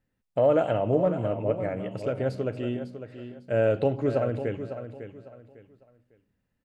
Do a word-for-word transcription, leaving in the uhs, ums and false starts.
اه لا، انا عموما ما ما- يعني اصلا في ناس تقول لك ايه، آه توم كروز عامل فيلم.